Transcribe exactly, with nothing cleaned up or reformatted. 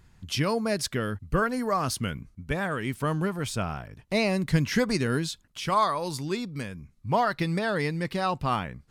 Joe Metzger, Bernie Rossman, Barry from Riverside, and contributors Charles Liebman, Mark and Marion McAlpine.